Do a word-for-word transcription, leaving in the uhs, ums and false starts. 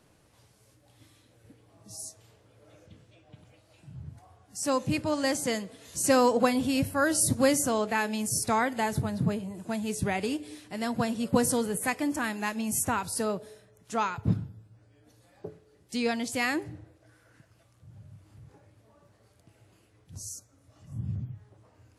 So people listen. So when he first whistle, that means start. That's when, when, when he's ready. And then when he whistles the second time, that means stop. So drop. Do you understand?